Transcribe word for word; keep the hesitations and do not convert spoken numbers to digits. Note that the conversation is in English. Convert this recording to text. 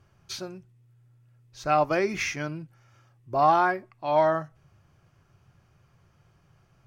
salvation by our